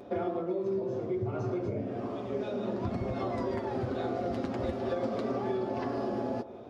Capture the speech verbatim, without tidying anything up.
Down the road, close as we possibly can.